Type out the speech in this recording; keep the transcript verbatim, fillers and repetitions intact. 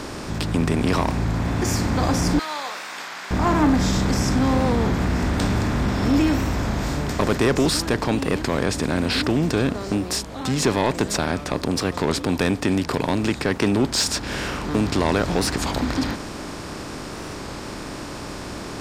in den Iran. Slow, slow. Slow. Aber der Bus, der kommt etwa erst in einer Stunde und diese Wartezeit hat unsere Korrespondentin Nicole Anliker genutzt und Lale ausgefragt.